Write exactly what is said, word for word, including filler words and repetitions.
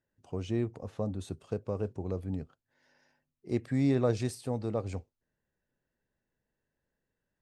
projets afin de se préparer pour l'avenir. Et puis la gestion de l'argent.